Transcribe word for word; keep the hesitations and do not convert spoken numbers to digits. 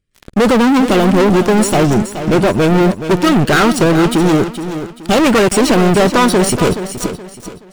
美國總統特朗普已經誓言，美國永遠亦都唔搞社會主義。喺美國歷史上面嘅多數時期，